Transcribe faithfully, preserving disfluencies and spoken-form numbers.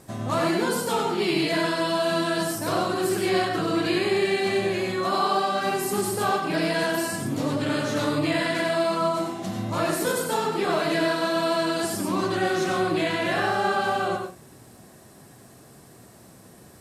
Oi, nustopijas, tautas lieturi, oi, sustopjojas, mudra žaunėliau, oi, sustopjojas, mudra žaunėliau.